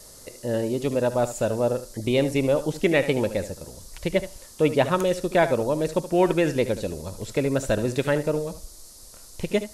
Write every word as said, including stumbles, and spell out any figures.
ये जो मेरे पास सर्वर डी एम जी में है उसकी नेटिंग मैं कैसे करूँगा, ठीक है। तो यहाँ मैं इसको क्या करूँगा, मैं इसको पोर्ट बेस्ड लेकर चलूँगा। उसके लिए मैं सर्विस डिफाइन करूँगा, ठीक है।